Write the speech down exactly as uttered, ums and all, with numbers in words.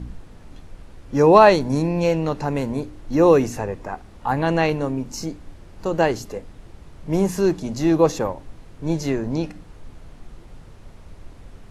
弱い人間のために用意された贖いの道と題して、民数記じゅうご章にじゅうに